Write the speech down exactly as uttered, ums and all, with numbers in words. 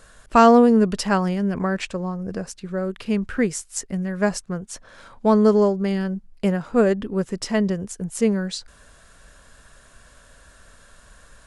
Following the battalion that marched along the dusty road came priests in their vestments, one little old man in a hood with attendants and singers.